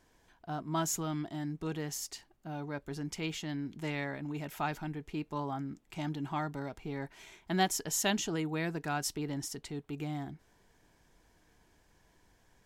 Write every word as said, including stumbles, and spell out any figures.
uh, Muslim and Buddhist uh, representation there, and we had five hundred people on Camden Harbor up here, and that's essentially where the Godspeed Institute began.